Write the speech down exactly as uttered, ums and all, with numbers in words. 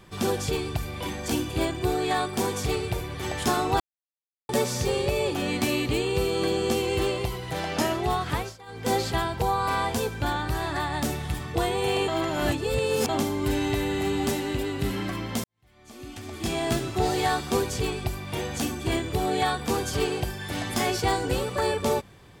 哭泣，今天不要哭泣，窗外的淅沥沥，而我还像个傻瓜一般为恶意犹豫。今天不要哭泣，今天不要哭泣，猜想你会不